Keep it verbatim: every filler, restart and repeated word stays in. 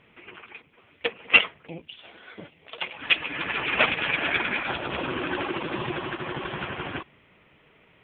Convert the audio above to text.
Oops.